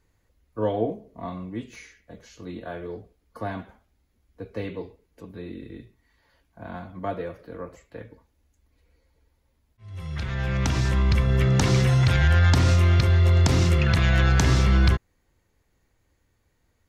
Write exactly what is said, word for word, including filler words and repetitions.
row on which actually I will clamp the table to the uh, body of the rotor table.